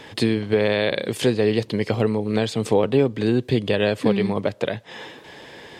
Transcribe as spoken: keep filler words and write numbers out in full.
Du eh, friar ju jättemycket hormoner som får dig att bli piggare, får mm. dig att må bättre.